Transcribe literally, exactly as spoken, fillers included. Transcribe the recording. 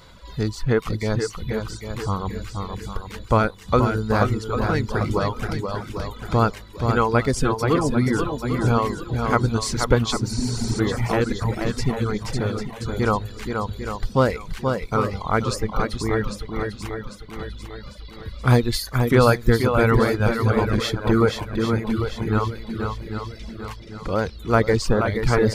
his hip, I guess, I guess, um, um, but other than that, he's been playing pretty well, pretty well, but, you know, like I said, it's a little weird, how having the suspension for your head and continuing to, you know, you know, you know, play, play, I don't know, I just think that's weird, weird, weird, weird, weird. I just I feel like there's a better way that you know, we should do it, do it, do it, you know, you know, you know, you know. But like I said, I kind of